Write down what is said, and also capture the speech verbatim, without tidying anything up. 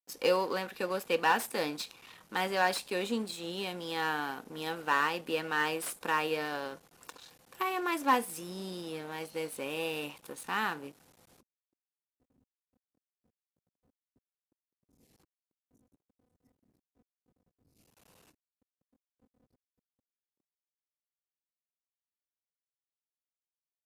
Eu lembro que eu gostei bastante. Mas eu acho que hoje em dia minha, minha vibe é mais praia. Praia mais vazia, mais deserta, sabe?